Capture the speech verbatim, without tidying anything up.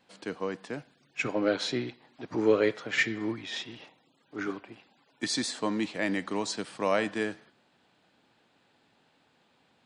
heute. Je vous remercie de pouvoir être chez vous ici aujourd'hui. Es ist für mich eine große Freude,